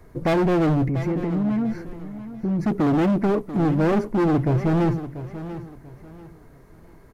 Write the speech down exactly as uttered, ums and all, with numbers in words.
total de veintisiete números, un suplemento y dos publicaciones